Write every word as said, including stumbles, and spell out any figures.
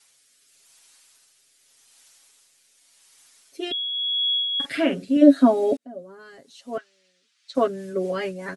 ที่ นักแข่งที่เขาแบบว่าชน ชนรั้ว อย่างเงี้ย